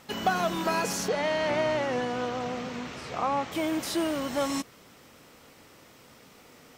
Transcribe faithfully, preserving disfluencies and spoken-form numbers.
by myself, talking to the